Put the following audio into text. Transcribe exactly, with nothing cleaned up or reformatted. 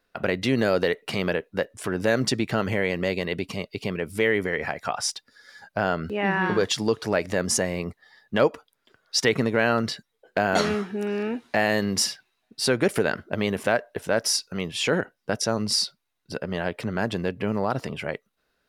but I do know that it came at a, that for them to become Harry and Meghan, it became it came at a very, very high cost. Um, yeah. Which looked like them saying, "Nope, stake in the ground." Um, mm-hmm. And so good for them. I mean, if that if that's, I mean, sure, that sounds. I mean, I can imagine they're doing a lot of things right.